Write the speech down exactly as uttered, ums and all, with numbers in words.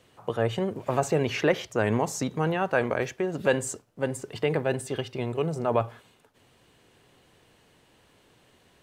abbrechen, was ja nicht schlecht sein muss, sieht man ja, dein Beispiel, wenn's, wenn's, ich denke, wenn es die richtigen Gründe sind, aber